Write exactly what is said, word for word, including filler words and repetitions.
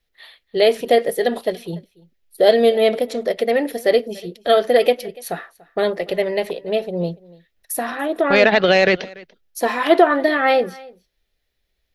لقيت فيه ثلاث اسئله مختلفين. سؤال منه هي ما كانتش متاكده منه فسالتني فيه، انا قلت لها اجابتي صح وانا متاكده منها في مية في المية. صححته وهي عندها. راحت غيرتها. صححته عندها عادي.